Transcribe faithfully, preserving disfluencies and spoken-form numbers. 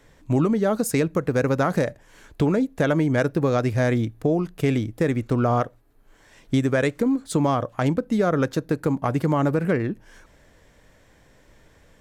முழுமையாக செயல்பட்டு வருவதாக துணை தலைமை மருத்துவ அதிகாரி போல் கெலி தெரிவித்துள்ளார். இதுவரைக்கும் சுமார் ஐம்பத்தி ஆறு லட்சத்துக்கும் அதிகமானவர்கள்